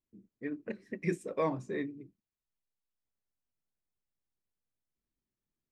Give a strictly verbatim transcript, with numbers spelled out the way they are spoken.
ايه السبع مسائل دي؟